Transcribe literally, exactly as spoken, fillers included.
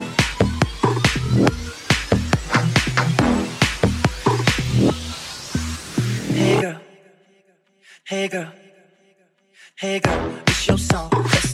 Hey girl, hey girl, hey girl, it's your song.